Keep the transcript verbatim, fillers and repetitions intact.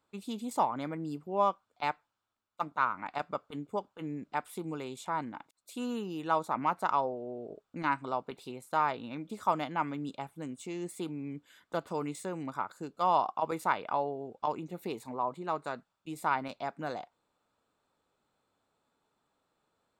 วิธีที่ สอง เนี่ยมันมีพวกแอปต่างๆอะแอปแบบเป็นพวกเป็นแอป simulation อะที่เราสามารถจะเอางานของเราไปเทสได้อย่างเงี้ยที่เขาแนะนำมันมีแอปหนึ่งชื่อ Simultanism อะค่ะคือก็เอาไปใส่เอาเอาอินเทอร์เฟซของเราที่เราจะดีไซน์ในแอปนั่นแหละ